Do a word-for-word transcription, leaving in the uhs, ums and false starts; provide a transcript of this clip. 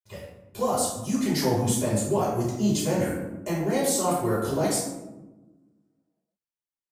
Okay. Plus, you control who spends what with each vendor, and Ramp software collects